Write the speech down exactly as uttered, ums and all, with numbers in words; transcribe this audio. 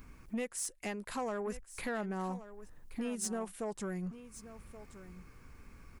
Mix and color with Mix caramel. Color with caramel. Needs no filtering. Needs no filtering.